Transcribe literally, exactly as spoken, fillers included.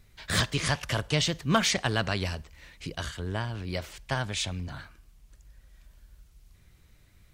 חתיכת קרקשת, מה שעלה ביד. היא אכלה ויפתה ושמנה.